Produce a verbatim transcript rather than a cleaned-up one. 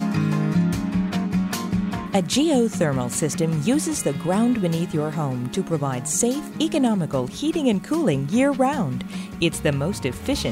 A geothermal system uses the ground beneath your home to provide safe, economical heating and cooling year-round. It's the most efficient